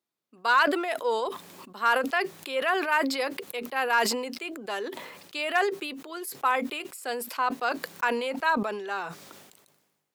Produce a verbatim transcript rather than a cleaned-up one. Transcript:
बादमे ओ भारतक केरल राज्यक एकटा राजनीतिक दल केरल पीपुल्स पार्टीक संस्थापक आ नेता बनलाह।